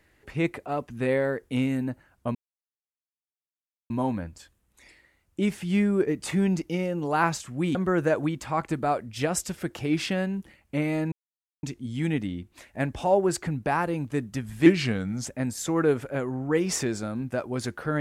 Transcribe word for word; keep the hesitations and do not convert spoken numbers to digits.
pick up there in a moment. If you tuned in last week, remember that we talked about justification and unity, and Paul was combating the divisions and sort of uh, racism that was occurring